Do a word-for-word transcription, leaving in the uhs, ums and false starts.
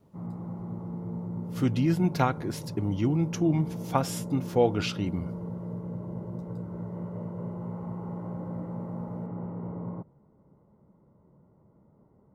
Für diesen Tag ist im Judentum Fasten vorgeschrieben.